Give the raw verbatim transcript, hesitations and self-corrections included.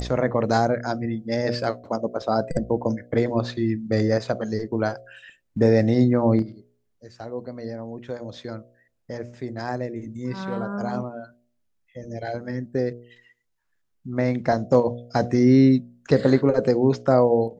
hizo recordar a mi niñez, a cuando pasaba tiempo con mis primos y veía esa película desde niño y es algo que me llenó mucho de emoción. El final, el inicio, la Ah, trama, generalmente me encantó. ¿A ti qué película te gusta o